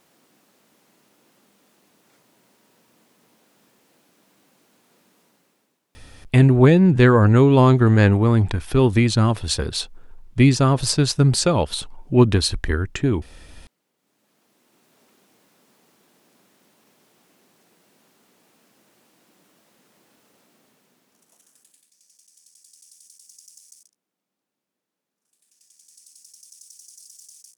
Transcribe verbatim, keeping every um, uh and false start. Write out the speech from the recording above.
And when there are no longer men willing to fill these offices, these offices themselves will disappear too.